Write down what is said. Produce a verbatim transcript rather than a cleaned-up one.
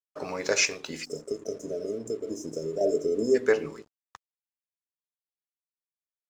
La comunità scientifica tentativamente verifica le varie teorie per lui.